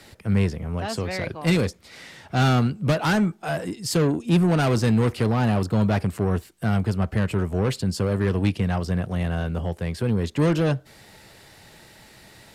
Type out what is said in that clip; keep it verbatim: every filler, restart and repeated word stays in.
amazing. I'm like That's so excited. Cool. Anyways, um, but I'm uh, so even when I was in North Carolina, I was going back and forth because um, my parents were divorced, and so every other weekend I was in Atlanta and the whole thing. So, anyways, Georgia.